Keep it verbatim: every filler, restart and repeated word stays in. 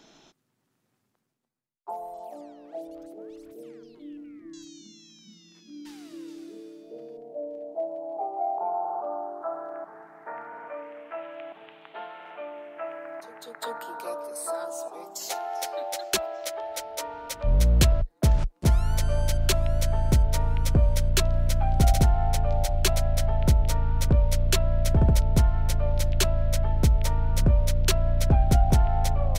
Chucky got the sauce, bitch.